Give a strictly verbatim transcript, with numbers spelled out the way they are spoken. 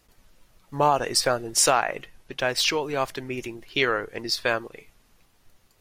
Marta is found inside, but dies shortly after meeting the hero and his family.